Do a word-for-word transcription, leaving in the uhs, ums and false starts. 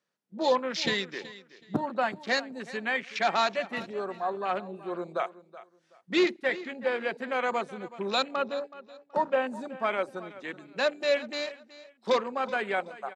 Bu onun şeyidir. Buradan kendisine şehadet ediyorum Allah'ın huzurunda. Bir tek gün devletin arabasını kullanmadı. O benzin parasını cebinden verdi. Koruma da yanına.